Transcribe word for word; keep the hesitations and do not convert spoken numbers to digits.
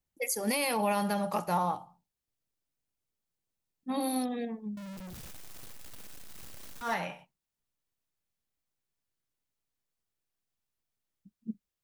ですよね、オランダの方。うーん。はい。